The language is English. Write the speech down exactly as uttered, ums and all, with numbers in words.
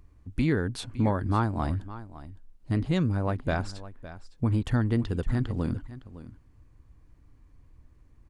Beards, more in my line, and him I liked best when he turned into the Pantaloon.